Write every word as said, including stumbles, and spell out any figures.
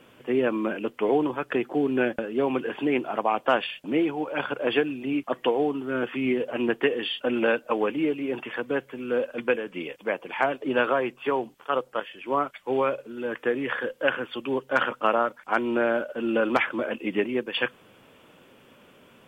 أيام للطعون، وهكا يكون يوم الاثنين أربعة عشر مايو هو آخر أجل للطعون في النتائج الأولية لانتخابات البلدية. بطبيعة الحال إلى غاية يوم ثلاثة عشر جوان هو التاريخ آخر صدور آخر قرار عن المحكمة الإدارية بشكل